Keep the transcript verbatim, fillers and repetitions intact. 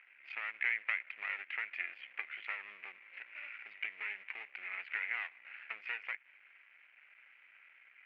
So I'm going back to my early twenties, books which I remember as being very important when I was growing up. And so it's like